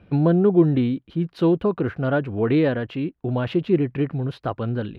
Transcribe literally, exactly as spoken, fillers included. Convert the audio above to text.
मन्नुगुंडी ही चवथो कृष्णराज वोडेयाराची उमाशेची रिट्रीट म्हूण स्थापन जाल्ली.